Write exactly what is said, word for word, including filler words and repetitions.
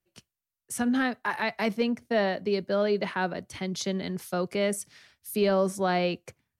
sometimes I, I think the the ability to have attention and focus feels like